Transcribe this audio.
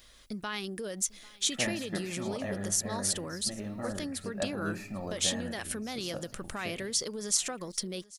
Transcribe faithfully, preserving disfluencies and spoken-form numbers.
In buying goods, she traded usually with the small stores, where things were dearer, but she knew that for many of the proprietors it was a struggle to make